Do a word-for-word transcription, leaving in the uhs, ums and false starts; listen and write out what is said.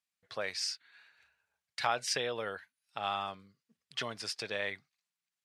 place. Todd Saylor um, joins us today.